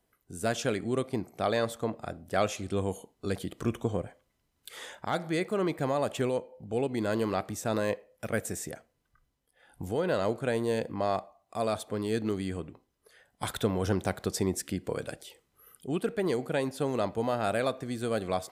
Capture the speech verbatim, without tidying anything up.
Začali úroky na Talianskom a ďalších dlhoch letieť prudko hore. Ak by ekonomika mala čelo, bolo by na ňom napísané recesia. Vojna na Ukrajine má ale aspoň jednu výhodu, ak to môžem takto cynicky povedať. Utrpenie Ukrajincov nám pomáha relativizovať vlastnú